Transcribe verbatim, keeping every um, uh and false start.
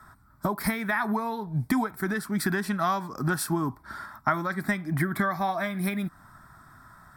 Okay, that will do it for this week's edition of The Swoop. I would like to thank Drew Turhall and Hayden